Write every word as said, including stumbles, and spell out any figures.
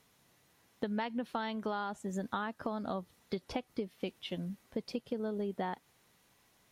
The magnifying glass is an icon of detective fiction, particularly that.